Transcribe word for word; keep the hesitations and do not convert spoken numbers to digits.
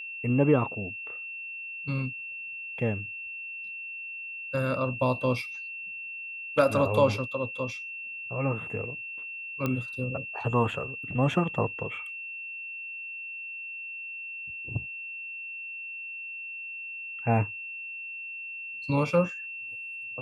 النبي يعقوب. مم. كام؟ آه أربعتاشر. لا لا، هقول لك تلتاشر تلتاشر. هقول لك اختيارات. قول لي اختيارات. حداشر، اتناشر، تلتاشر. ها؟ اتناشر.